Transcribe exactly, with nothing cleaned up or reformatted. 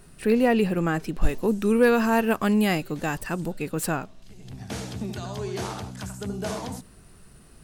अस्ट्रेलियालीहरूमाथि भएको दुर्व्यवहार र अन्यायको गाथा बोकेको छ।